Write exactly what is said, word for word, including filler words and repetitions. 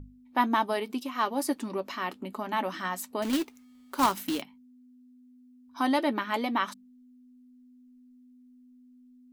و مواردی که حواستون رو پرت میکنه رو حذف کنید کافیه. حالا به محل مخصوص